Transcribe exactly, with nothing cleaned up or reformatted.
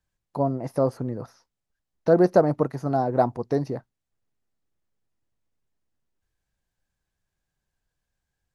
con Estados Unidos. Tal vez también porque es una gran potencia.